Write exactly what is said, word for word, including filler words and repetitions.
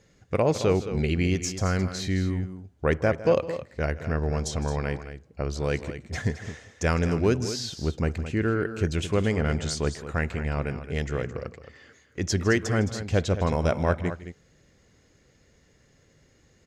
But also, maybe it's time to write that book. I can remember one summer when I, I was like down in the woods with my computer, kids are swimming, and I'm just like cranking out an Android book. It's a great time to catch up on all that marketing